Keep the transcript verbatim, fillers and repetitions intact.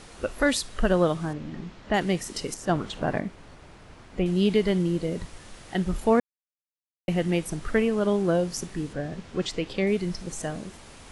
But first put a little honey in. That makes it taste so much better. They kneaded and kneaded, and before they had made some pretty little loaves of bee bread, which they carried into the cells.